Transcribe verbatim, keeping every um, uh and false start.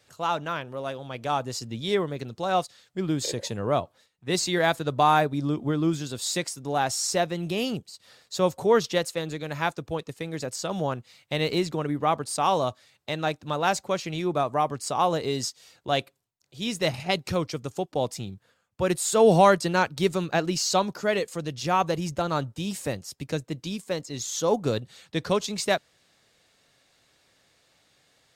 cloud nine. We're like, oh, my God, this is the year. We're making the playoffs. We lose six in a row. This year after the bye, we lo- we're losers of six of the last seven games. So, of course, Jets fans are going to have to point the fingers at someone, and it is going to be Robert Saleh. And, like, my last question to you about Robert Saleh is, like, he's the head coach of the football team. But it's so hard to not give him at least some credit for the job that he's done on defense because the defense is so good. The coaching staff...